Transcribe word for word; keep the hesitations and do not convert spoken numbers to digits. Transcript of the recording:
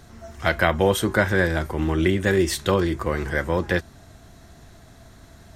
Acabó su carrera como líder histórico en rebotes